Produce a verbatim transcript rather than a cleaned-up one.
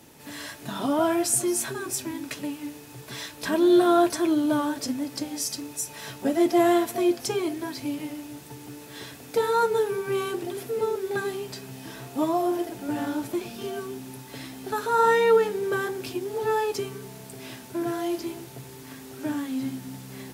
The horses' hoofs ran clear, toddle-lot, toddle-lot in the distance, where the deaf they did not hear. Down the ribbon of moonlight, over the brow of the hill, the highwayman came riding, riding, riding.